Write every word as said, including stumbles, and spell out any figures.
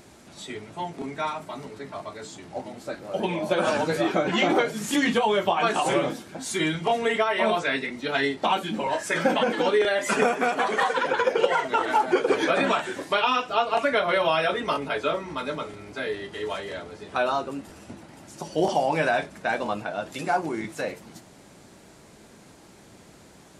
前方管家粉紅色頭髮嘅旋風，我唔識啊！我唔識啊！我知，已經超越咗我嘅範疇啦。旋風呢家嘢，我成日認住係大旋陀螺、聖物嗰啲咧。有啲唔係唔係阿阿阿即係佢又話有啲問題想問一問，即係幾位嘅係咪先？係啦，咁好巷嘅第一第一個問題啦，點解會即係